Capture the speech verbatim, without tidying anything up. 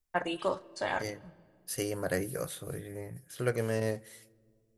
rico, o sea, Eh, sí, maravilloso. Y eso es lo que me,